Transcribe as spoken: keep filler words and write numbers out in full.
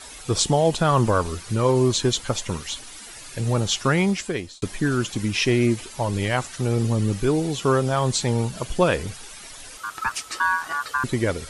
The small-town barber knows his customers, and when a strange face appears to be shaved on the afternoon when the bills are announcing a play together,